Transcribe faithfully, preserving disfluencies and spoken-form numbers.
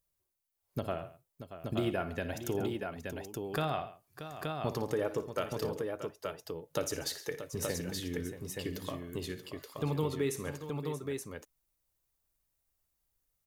だからリーダーみたいな人リーダーみたいな人がもともと雇ったもともと雇った人たちらしくてにせんじゅうきゅうとかにじゅうとかでもともとベースもやってでもともとベースもやって